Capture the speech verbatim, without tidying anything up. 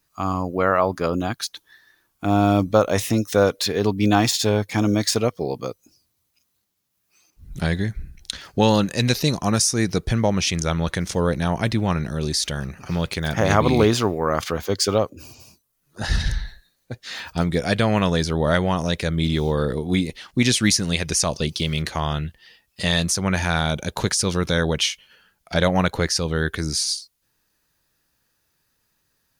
uh, where I'll go next. Uh, but I think that it'll be nice to kind of mix it up a little bit. I agree. Well, and, and the thing, honestly, the pinball machines I'm looking for right now, I do want an early Stern. I'm looking at. Hey, maybe... how about a Laser War after I fix it up? I'm good. I don't want a Laser War. I want like a Meteor. We we just recently had the Salt Lake Gaming Con, and someone had a Quicksilver there, which I don't want a Quicksilver because